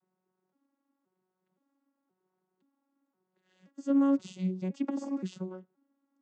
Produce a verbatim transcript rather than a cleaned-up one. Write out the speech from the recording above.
Замолчи, я тебя слышала.